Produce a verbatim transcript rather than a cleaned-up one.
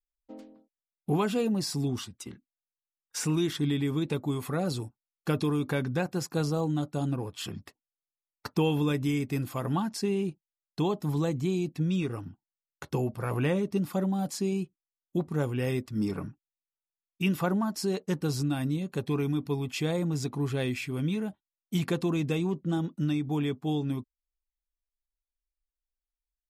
Уважаемый слушатель, слышали ли вы такую фразу, которую когда-то сказал Натан Ротшильд? «Кто владеет информацией, тот владеет миром. Кто управляет информацией, управляет миром». Информация — это знания, которые мы получаем из окружающего мира и которые дают нам наиболее полную